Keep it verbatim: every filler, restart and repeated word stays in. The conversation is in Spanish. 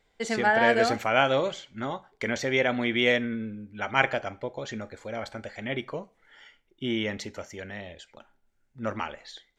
Desenfadados. Siempre desenfadados, ¿no? Que no se viera muy bien la marca tampoco, sino que fuera bastante genérico y en situaciones, bueno, normales.